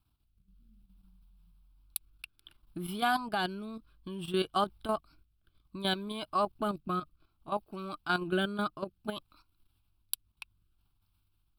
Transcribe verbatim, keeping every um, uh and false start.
Vianganu nzue oto nyamie okpakpa oku anglana okpen.